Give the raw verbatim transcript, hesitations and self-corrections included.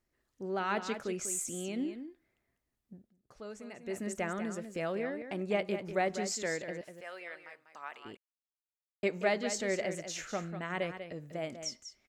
logically seen closing that business down as a failure, and yet it registered as a failure in my body. It registered as a traumatic event